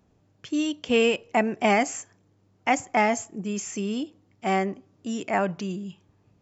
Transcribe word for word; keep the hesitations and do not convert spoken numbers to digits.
P K M S S S D C and E L D